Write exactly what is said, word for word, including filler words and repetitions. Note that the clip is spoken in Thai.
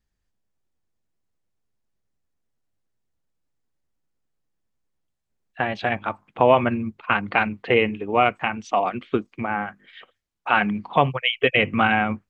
ใช่ใช่ครับเพราะว่ามันผ่านการเทรนหรือว่าการสอนฝึกมาผ่านข้อมูลในอินเทอร์เน็ตมา